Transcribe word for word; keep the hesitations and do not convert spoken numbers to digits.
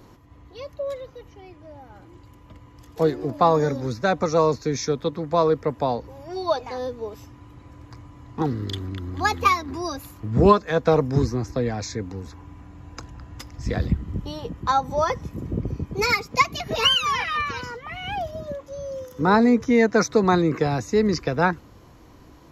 Я тоже хочу играть. Ой, упал гарбуз. Дай, пожалуйста, еще. Тот упал и пропал. Вот арбуз. Вот арбуз. Вот это арбуз, настоящий арбуз. Съели. И, а вот... На, что ты хочешь? Маленький. Маленький, это что маленькая? Семечка, да?